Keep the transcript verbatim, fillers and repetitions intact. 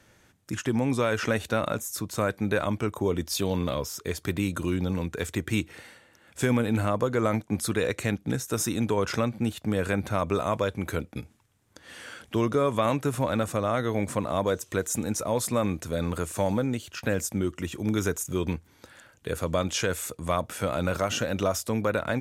Die Stimmung sei schlechter als zu Zeiten der Ampelkoalition aus S P D, Grünen und F D P. Firmeninhaber gelangten zu der Erkenntnis, dass sie in Deutschland nicht mehr rentabel arbeiten könnten. Dulger warnte vor einer Verlagerung von Arbeitsplätzen ins Ausland, wenn Reformen nicht schnellstmöglich umgesetzt würden. Der Verbandschef warb für eine rasche Entlastung bei der